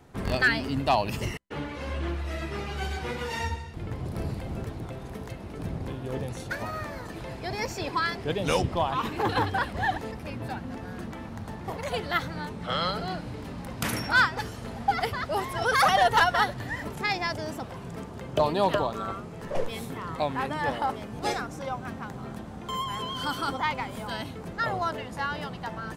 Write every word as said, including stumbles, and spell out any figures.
要阴道里。有点喜欢。有点喜欢。有点奇怪。是可以转的吗？可以拉吗？啊！我我猜了它吗？猜一下这是什么？导尿管啊。棉条。哦，棉条。你想试用看看吗？不太敢用。对。那如果女生要用，你敢吗？